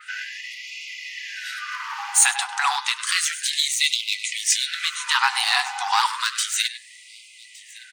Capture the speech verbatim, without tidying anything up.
Cette plante est très utilisée dans les cuisines méditerranéennes pour aromatiser